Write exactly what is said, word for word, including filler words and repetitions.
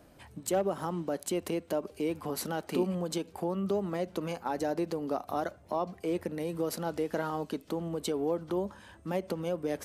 जब हम बच्चे थे तब एक घोषणा थी, तुम मुझे खून दो मैं तुम्हें आज़ादी दूंगा। और अब एक नई घोषणा देख रहा हूँ कि तुम मुझे वोट दो मैं तुम्हें वैक्सीन